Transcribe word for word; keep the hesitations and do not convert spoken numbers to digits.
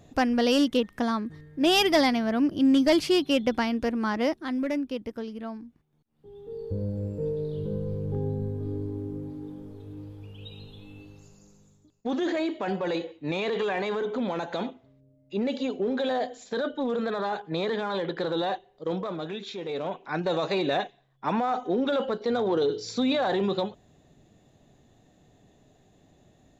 பண்பலையில் கேட்கலாம். நேயர்கள் அனைவரும் இந்நிகழ்ச்சியை கேட்டு பயன்பெறுமாறு அன்புடன் கேட்டுக்கொள்கிறோம். புதுகை பண்பலை நேயர்கள் அனைவருக்கும் வணக்கம். இன்னைக்கு உங்களை சிறப்பு விருந்தினரா நேர்காணல் எடுக்கிறதுல ரொம்ப மகிழ்ச்சி அடைகிறோம். அந்த வகையில அம்மா உங்களை பத்தின ஒரு சுய அறிமுகம்.